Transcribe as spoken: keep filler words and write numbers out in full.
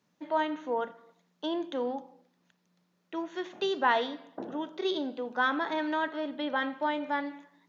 point four into two hundred fifty by root three into gamma m naught will be one point one.